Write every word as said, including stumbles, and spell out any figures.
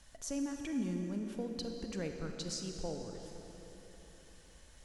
That same afternoon, Wingfold took the Draper to see Polwarth.